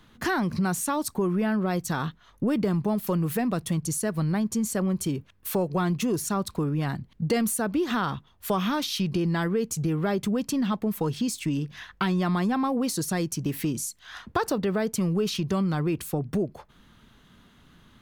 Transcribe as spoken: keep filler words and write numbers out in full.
Kang na South Korean writer wey dem born for November twenty-seventh, nineteen seventy for Gwangju, South Korea. Dem sabi her for how she dey narrate dey write wetin happen for history and yamayama wey society dey face. Part of the writing wey she don narrate for book